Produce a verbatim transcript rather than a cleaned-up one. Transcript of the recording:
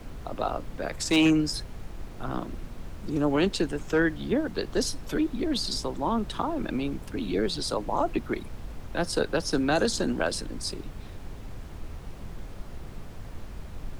about vaccines. Um, you know, we're into the third year. This three years is a long time. I mean, three years is a law degree. That's a that's a medicine residency.